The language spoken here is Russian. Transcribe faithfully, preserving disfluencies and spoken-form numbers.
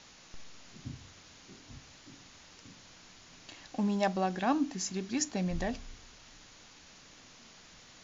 у меня была грамота и серебристая медаль